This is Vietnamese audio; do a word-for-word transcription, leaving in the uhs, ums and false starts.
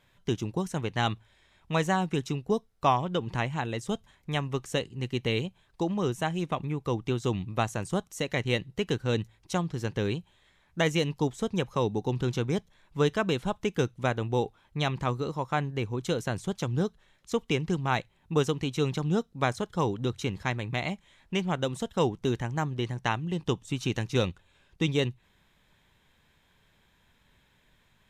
từ Trung Quốc sang Việt Nam. Ngoài ra, việc Trung Quốc có động thái hạ lãi suất nhằm vực dậy nền kinh tế cũng mở ra hy vọng nhu cầu tiêu dùng và sản xuất sẽ cải thiện tích cực hơn trong thời gian tới. Đại diện Cục Xuất nhập khẩu Bộ Công Thương cho biết, với các biện pháp tích cực và đồng bộ nhằm tháo gỡ khó khăn để hỗ trợ sản xuất trong nước, xúc tiến thương mại, mở rộng thị trường trong nước và xuất khẩu được triển khai mạnh mẽ, nên hoạt động xuất khẩu từ tháng năm đến tháng tám liên tục duy trì tăng trưởng. Tuy nhiên,